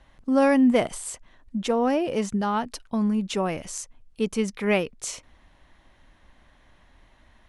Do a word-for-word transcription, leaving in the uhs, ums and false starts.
Learn this: joy is not only joyous, it is great.